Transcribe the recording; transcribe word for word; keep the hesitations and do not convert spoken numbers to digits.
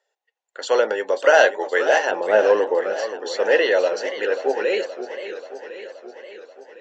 Kas oleme juba praegu või lähemal ajal olukorras, kus on erialasid, mille puhul Eesti